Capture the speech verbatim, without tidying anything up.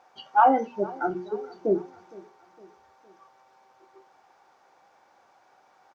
Strahlenschutzanzug trug.